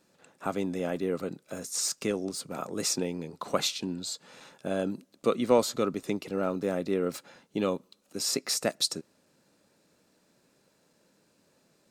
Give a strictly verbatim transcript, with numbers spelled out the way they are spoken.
having the idea of a, a skills about listening and questions. Um, but you've also got to be thinking around the idea of, you know, the six steps to